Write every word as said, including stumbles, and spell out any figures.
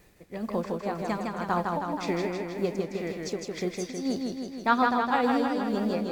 人口数量降到峰值，也就是九十七亿。然后到二一零零年，